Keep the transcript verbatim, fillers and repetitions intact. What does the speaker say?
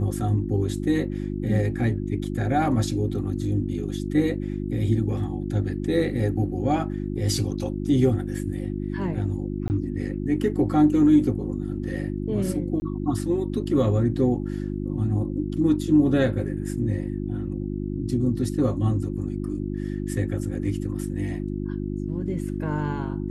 お散歩をして、えー、帰ってきたら、まあ、仕事の準備をして、えー、昼ご飯を食べて、えー、午後は、えー、仕事っていうようなですね、はい、あの感じで、で結構環境のいいところなんで、えーまあ、そこ、まあ、その時は割とあの気持ちも穏やかでですね、あの自分としては満足のいく生活ができてますね。あ、そうですか。